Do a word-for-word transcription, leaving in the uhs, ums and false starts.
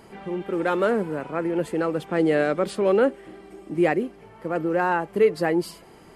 Un programa de Ràdio Nacional d'Espanya a Barcelona, diari, que va durar tretze anys